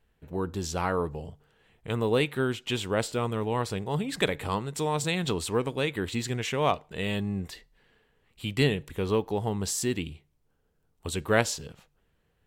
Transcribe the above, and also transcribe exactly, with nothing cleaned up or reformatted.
were desirable. And the Lakers just rested on their laurels saying, well, he's going to come. It's Los Angeles. We're the Lakers. He's going to show up. And he didn't because Oklahoma City was aggressive.